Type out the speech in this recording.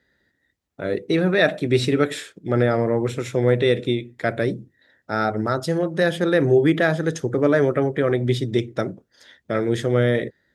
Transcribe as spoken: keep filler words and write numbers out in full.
আ এভাবে আরকি বেশিরভাগ স মানে আমার অবসর সময়টাই আরকি কাটাই। আর মাঝে মধ্যে আসলে মুভিটা আসলে ছোটবেলায় মোটামুটি অনেক বেশি দেখতাম। কারণ ওই সময়